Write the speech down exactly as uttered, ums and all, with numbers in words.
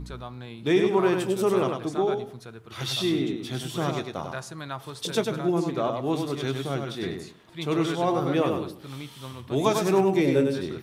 내일 모레 총선을 앞두고 다시 재수사하겠다. 진짜 궁금합니다. 무엇으로 재수사할지. 저를 소환하면 뭐가 새로운 게 있는지